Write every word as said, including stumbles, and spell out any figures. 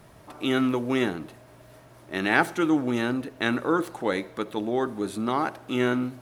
in the wind, and after the wind an earthquake, but the Lord was not in